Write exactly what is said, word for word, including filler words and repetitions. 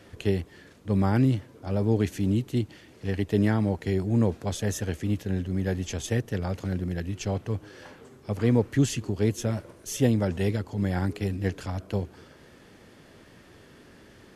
che domani a lavori finiti e riteniamo che uno possa essere finito nel duemiladiciassette e l'altro nel duemiladiciotto, avremo più sicurezza sia in Valdega come anche nel tratto